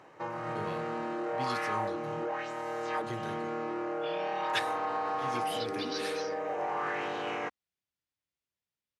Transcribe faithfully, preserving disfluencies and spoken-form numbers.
これは美術音楽現代技術みたいな。